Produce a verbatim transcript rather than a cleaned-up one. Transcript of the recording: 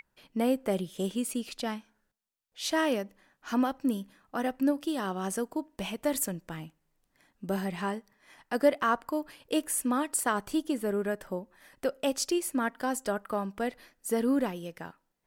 नए तरीके ही सीख जाएं। शायद हम अपनी और अपनों की आवाज़ों को बेहतर सुन पाएं। बहरहाल, अगर आपको एक स्मार्ट साथी की ज़रूरत हो तो H T Smartcast dot com पर ज़रूर आइएगा।